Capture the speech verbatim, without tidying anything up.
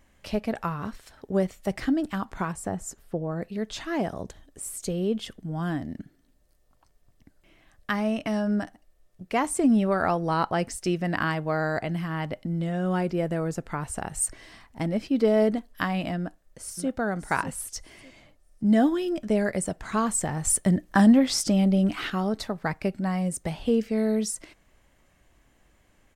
kick it off with the coming out process for your child, stage one. I am guessing you are a lot like Steve and I were and had no idea there was a process. And if you did, I am super impressed. Knowing there is a process and understanding how to recognize behaviors